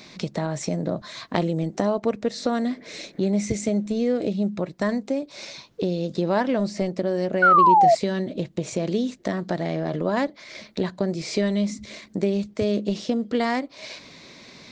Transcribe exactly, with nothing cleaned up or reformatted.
que estaba siendo alimentado por personas, y en ese sentido es importante eh, llevarlo a un centro de rehabilitación especialista para evaluar las condiciones de este ejemplar.